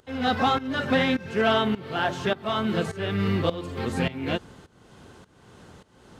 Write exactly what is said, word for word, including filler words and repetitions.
Upon the pink drum, clash upon the cymbals, we'll sing a